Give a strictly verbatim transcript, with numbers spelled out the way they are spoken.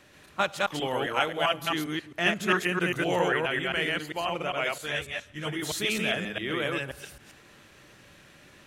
Not glory. I want to enter into glory. Now, you may respond to that by saying, you know, we've seen that in you. And